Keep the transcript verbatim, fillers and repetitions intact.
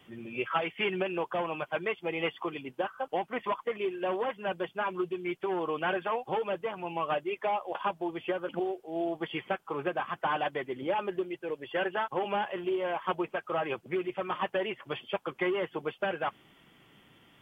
اللي خايفين منه كونه ما فماش ماليناش كل اللي تدخل. وبليس وقت اللي لوجنا باش نعملوا دمي تور ونرجعوا هما دهموا من غاديكا وحبوا باش يضربوا وباش يسكروا زاد حتى على العباد اللي يعمل دمي تور وباش يرجع هما اللي حبوا يسكروا عليهم. اللي فما حتى ريسك باش تشق الكياس وباش ترجع